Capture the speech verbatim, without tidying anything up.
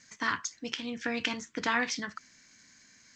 that we can infer against the direction of